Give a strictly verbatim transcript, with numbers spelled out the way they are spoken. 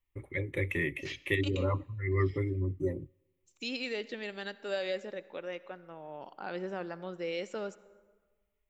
Cuenta que, que, que llora por el golpe que uno tiene. Sí, de hecho mi hermana todavía se recuerda de cuando a veces hablamos de eso.